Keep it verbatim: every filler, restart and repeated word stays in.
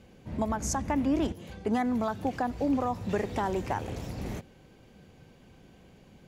memaksakan diri dengan melakukan umroh berkali-kali.